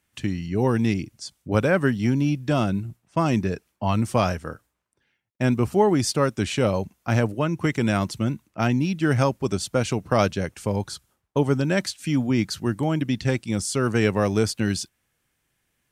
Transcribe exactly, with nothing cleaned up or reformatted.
to your needs. Whatever you need done, find it on Fiverr. And before we start the show, I have one quick announcement. I need your help with a special project, folks. Over the next few weeks, we're going to be taking a survey of our listeners